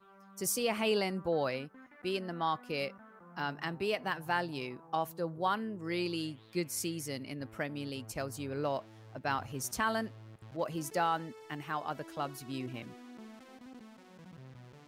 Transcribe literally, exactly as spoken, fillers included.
To see a Halen boy be in the market um, and be at that value after one really good season in the Premier League tells you a lot about his talent, what he's done, and how other clubs view him.